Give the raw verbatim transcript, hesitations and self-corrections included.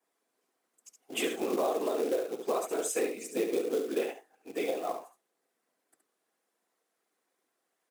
Жердин баарынан эле ыплас нерсе издей бербегиле, деген ал.